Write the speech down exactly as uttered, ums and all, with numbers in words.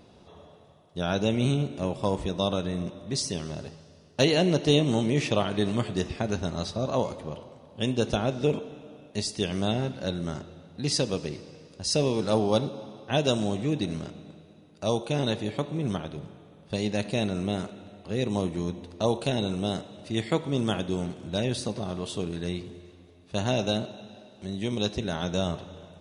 لعدمه أو خوف ضرر باستعماله، أي أن التيمم يشرع للمحدث حدثا أصغر أو أكبر عند تعذر استعمال الماء لسببين: السبب الأول عدم وجود الماء أو كان في حكم المعدوم، فإذا كان الماء غير موجود أو كان الماء في حكم المعدوم لا يستطاع الوصول إليه فهذا من جملة الأعذار